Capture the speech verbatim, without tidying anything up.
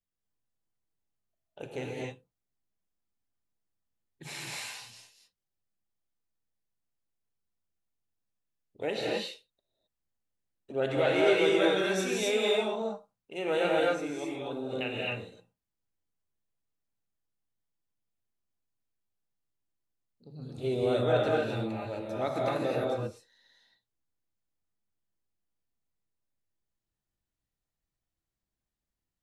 اوكي. ماشي. الواجبات، ايه الواجبات المدرسية، ايوه ايه الواجبات المدرسية والله، يعني يعني ايوه وقت الامتحانات ما كنت احضر.